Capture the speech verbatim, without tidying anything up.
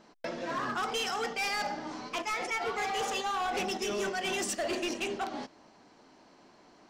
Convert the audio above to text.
Okay, Otep! Advance happy birthday sa'yo! Binigyan mo rin yung sarili mo.